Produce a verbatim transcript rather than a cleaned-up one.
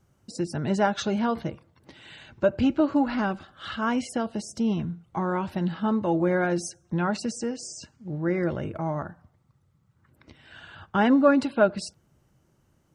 system is actually healthy. But people who have high self-esteem are often humble, whereas narcissists rarely are. I'm going to focus